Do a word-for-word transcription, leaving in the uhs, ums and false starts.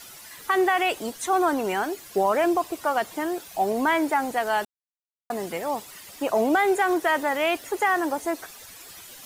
한 달에 이천 원이면 워렌 버핏과 같은 억만장자가 하는데요. 이 억만장자들을 투자하는 것을